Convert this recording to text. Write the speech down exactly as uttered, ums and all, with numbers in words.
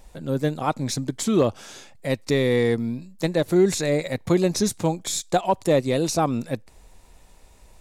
noget i den retning, som betyder, at øh, den der følelse af, at på et eller andet tidspunkt, der opdager de alle sammen, at